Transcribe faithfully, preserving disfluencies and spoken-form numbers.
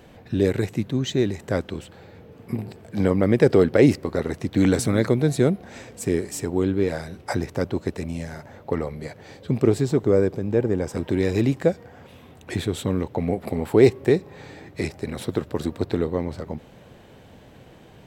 le restituye el estatus, normalmente a todo el país, porque al restituir la zona de contención se, se vuelve al estatus que tenía Colombia. Es un proceso que va a depender de las autoridades del I C A, ellos son los, como, como fue este, este nosotros por supuesto los vamos a acompañar.